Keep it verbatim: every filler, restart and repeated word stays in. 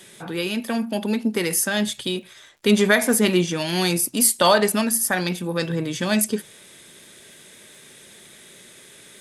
E aí entra um ponto muito interessante que tem diversas religiões, histórias, não necessariamente envolvendo religiões, que